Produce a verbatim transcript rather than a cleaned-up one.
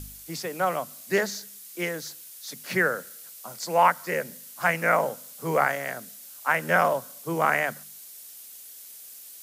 He said, no, no, this is secure. It's locked in. I know who I am. I know who I am.